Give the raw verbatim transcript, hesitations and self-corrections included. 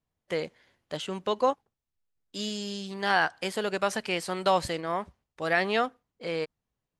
te, te ayuda un poco. Y nada, eso lo que pasa es que son doce, ¿no? Por año.